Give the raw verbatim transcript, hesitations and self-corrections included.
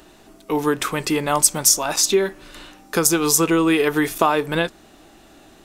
over twenty announcements last year, because it was literally every five minutes.